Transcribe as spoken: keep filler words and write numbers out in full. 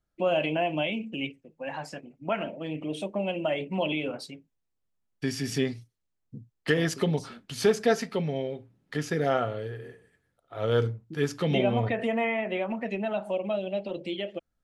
tipo de harina de maíz, listo, puedes hacerlo. Bueno, o incluso con el maíz molido, así. Sí, sí, sí. Que es Sí, como, sí. pues es casi como, ¿qué será? Eh, a ver, es Digamos que como, tiene, digamos que tiene la forma de una tortilla,